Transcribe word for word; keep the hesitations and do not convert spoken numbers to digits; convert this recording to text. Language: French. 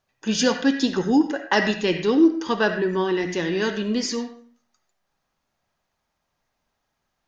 Plusieurs petits groupes habitaient donc probablement à l'intérieur d'une maison.